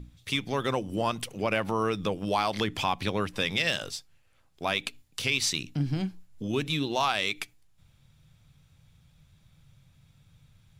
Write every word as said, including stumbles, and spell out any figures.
people are going to want whatever the wildly popular thing is. Like, Casey, mm-hmm. would you like